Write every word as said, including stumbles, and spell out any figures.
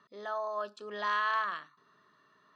โลจุฬา